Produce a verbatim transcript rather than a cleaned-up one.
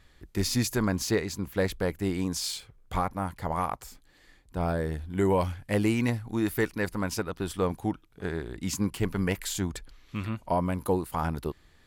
Det sidste, man ser i sådan en flashback, det er ens partner, kammerat, der øh, løber alene ud i felten, efter man selv er blevet slået omkuld øh, i sådan en kæmpe mech-suit, mm-hmm. og man går ud fra, at han er død.